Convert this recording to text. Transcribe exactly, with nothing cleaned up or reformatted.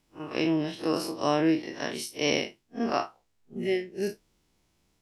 なんかいろんな人がそこ歩いてたりして、なんか、で、ずっ